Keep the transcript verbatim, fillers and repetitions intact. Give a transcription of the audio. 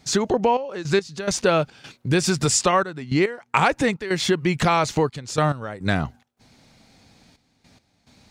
Super Bowl? Is this just a, this is the start of the year? I think there should be cause for concern right now.